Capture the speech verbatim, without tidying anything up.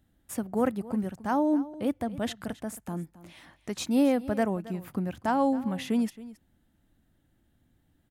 В городе Кумертау, это Башкортостан. Точнее, по дороге в Кумертау в машине